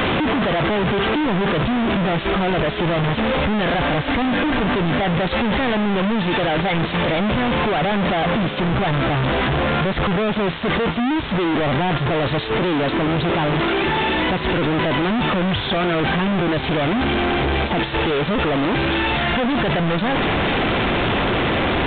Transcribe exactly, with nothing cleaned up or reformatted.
Psicoterapèutic i educatiu d'Escola de Sirenes. Una refrescant oportunitat d'escoltar la millor música dels anys trenta, quaranta i cinquanta. Descobreix els secrets més ben guardats de les estrelles del musical. T'has preguntat mai com sona el cant d'una sirena? Saps què és el clamor? Educa't amb nosaltres.